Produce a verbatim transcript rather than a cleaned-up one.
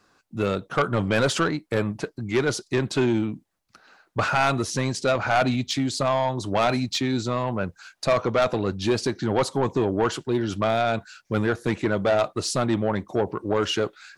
the curtain of ministry and t- get us into behind the scenes stuff. How do you choose songs? Why do you choose them? And talk about the logistics, you know, what's going through a worship leader's mind when they're thinking about the Sunday morning corporate worship.